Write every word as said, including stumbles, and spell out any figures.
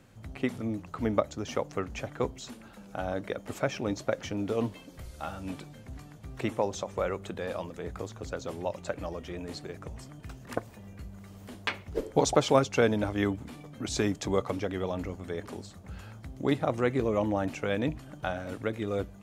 Keep them coming back to the shop for checkups, uh, get a professional inspection done, and keep all the software up to date on the vehicles, because there's a lot of technology in these vehicles. What specialised training have you received to work on Jaguar Land Rover vehicles? We have regular online training, uh, regular